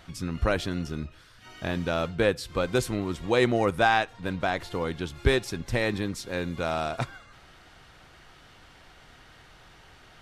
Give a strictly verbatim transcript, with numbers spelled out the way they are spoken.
and impressions and and uh, bits, but this one was way more that than backstory, just bits and tangents and uh,